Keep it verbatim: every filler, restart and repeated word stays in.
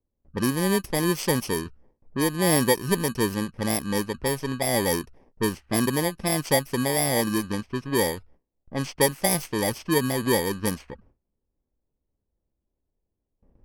But even in the twentieth century, we have learned that hypnotism cannot make a person violate his fundamental concepts of morality against his will, and steadfastly I steer my will against them.